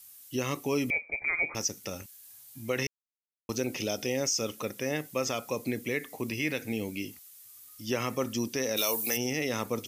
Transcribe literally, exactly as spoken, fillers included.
यहाँ कोई भी खा सकता है। बड़े भोजन खिलाते हैं, सर्व करते हैं, बस आपको अपनी प्लेट खुद ही रखनी होगी। यहाँ पर जूते अलाउड नहीं है। यहाँ पर